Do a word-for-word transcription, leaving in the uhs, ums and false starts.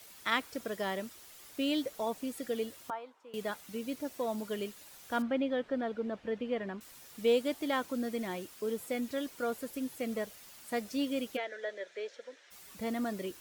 act പ്രകാരം field ഓഫീസുകളിൽ file ചെയ്ത വിവിധ ഫോമുകളിൽ കമ്പനികൾക്ക് നൽകുന്ന പ്രതികരണം വേഗത്തിലാക്കുന്നതിനായി ഒരു സെൻട്രൽ പ്രോസസ്സിംഗ് സെന്റർ സജ്ജീകരിക്കാനുള്ള നിർദ്ദേശവും ധനമന്ത്രി